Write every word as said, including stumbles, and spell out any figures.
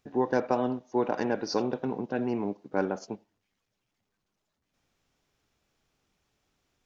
Die Brandenburger Bahn wurde einer besonderen Unternehmung überlassen.